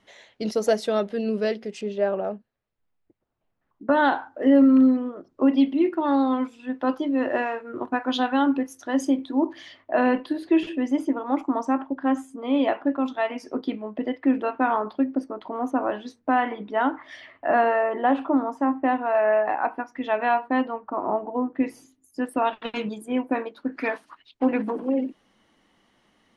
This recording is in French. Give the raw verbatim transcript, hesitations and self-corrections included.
Une sensation un peu nouvelle que tu gères là? Ben, euh, au début, quand je partais, euh, enfin, quand j'avais un peu de stress et tout, euh, tout ce que je faisais, c'est vraiment, je commençais à procrastiner. Et après, quand je réalise, ok, bon, peut-être que je dois faire un truc parce qu'autrement, ça va juste pas aller bien. euh, là, je commençais à faire, euh, à faire ce que j'avais à faire. Donc, en, en gros, que ce soit révisé ou faire mes trucs euh, pour le boulot.